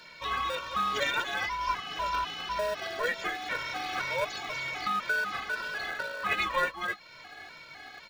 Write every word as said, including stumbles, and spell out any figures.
Any word word?